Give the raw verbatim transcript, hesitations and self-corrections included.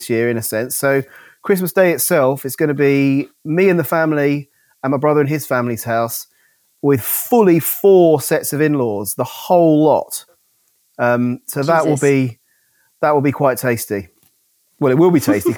year in a sense. So Christmas Day itself is going to be me and the family and my brother and his family's house with fully four sets of in-laws, the whole lot. Um, so Jesus. that will be that will be quite tasty. Well, it will be tasty.